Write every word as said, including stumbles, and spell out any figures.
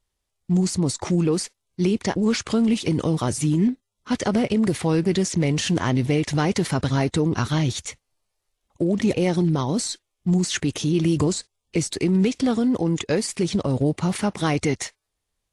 Mus musculus lebte ursprünglich in Eurasien, hat aber im Gefolge des Menschen eine weltweite Verbreitung erreicht. O die Ehrenmaus, Mus spiceligus, ist im mittleren und östlichen Europa verbreitet.